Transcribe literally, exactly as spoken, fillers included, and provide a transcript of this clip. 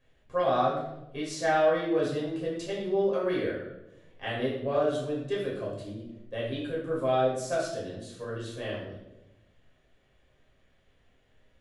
Prague, his salary was in continual arrear, and it was with difficulty that he could provide sustenance for his family.